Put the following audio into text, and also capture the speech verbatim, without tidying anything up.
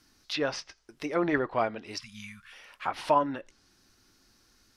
just the only requirement is that you have fun,